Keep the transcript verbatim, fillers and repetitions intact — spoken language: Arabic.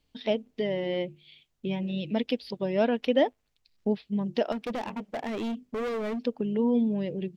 خد آه، يعني مركب صغيرة كده، وفي منطقة كده قعد بقى ايه هو وعيلته كلهم و-